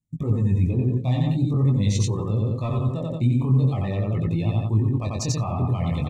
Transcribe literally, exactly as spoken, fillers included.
പ്രതിനിധികൾ ടൈം കീപ്പറുടെ മേശപ്പുറത്ത് കറുത്ത തീ കൊണ്ട് അടയാളപ്പെടുത്തിയ ഒരു പച്ച കാർഡ് കാണിക്കണം.